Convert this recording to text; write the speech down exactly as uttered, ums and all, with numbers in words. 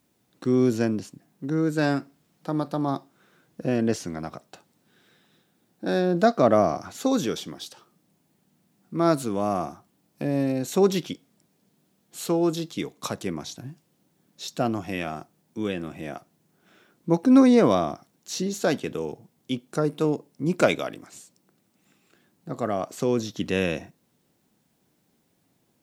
偶然ですね。偶然たまたま、えー、レッスンがなかった、えー、だから掃除をしました。まずは、えー、掃除機掃除機をかけましたね。下の部屋、上の部屋。僕の家は小さいけどいっかいとにかいがあります。だから掃除機で